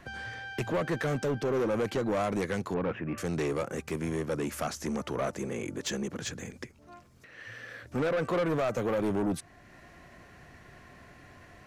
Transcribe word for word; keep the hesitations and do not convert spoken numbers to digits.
e qualche cantautore della vecchia guardia che ancora si difendeva e che viveva dei fasti maturati nei decenni precedenti. Non era ancora arrivata quella rivoluzione